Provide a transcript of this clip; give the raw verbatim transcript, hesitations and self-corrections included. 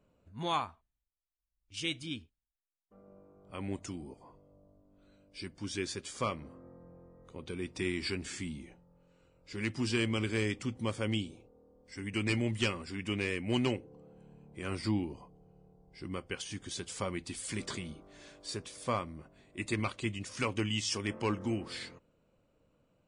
Moi, j'ai dit. À mon tour, j'épousai cette femme quand elle était jeune fille. Je l'épousai malgré toute ma famille. Je lui donnai mon bien, je lui donnai mon nom. Et un jour, je m'aperçus que cette femme était flétrie. Cette femme était marquée d'une fleur de lys sur l'épaule gauche.